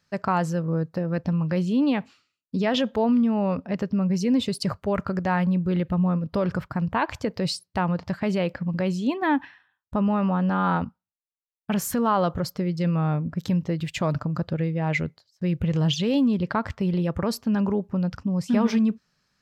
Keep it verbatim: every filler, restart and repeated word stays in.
заказывают в этом магазине. Я же помню этот магазин еще с тех пор, когда они были, по-моему, только ВКонтакте, то есть там вот эта хозяйка магазина, по-моему, она рассылала просто, видимо, каким-то девчонкам, которые вяжут свои предложения или как-то, или я просто на группу наткнулась, mm-hmm. я уже не